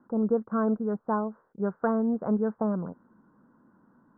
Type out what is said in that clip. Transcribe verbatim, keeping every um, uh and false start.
and give time to yourself, your friends, and your family.